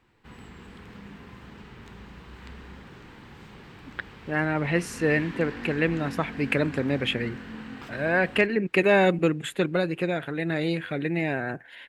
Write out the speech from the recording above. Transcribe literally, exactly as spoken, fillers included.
يعني انا بحس ان انت بتكلمنا يا صاحبي كلام تنمية بشرية. اتكلم كده بالبسط البلدي كده، خلينا ايه خليني